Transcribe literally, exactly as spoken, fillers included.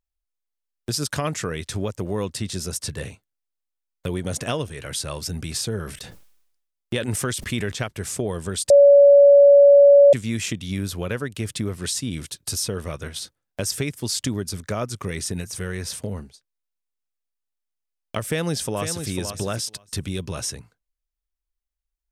This is contrary to what the world teaches us today, that we must elevate ourselves and be served. Yet in First Peter chapter four, verse two, each of you should use whatever gift you have received to serve others, as faithful stewards of God's grace in its various forms. Our family's philosophy, family's philosophy is blessed philosophy. to be a blessing.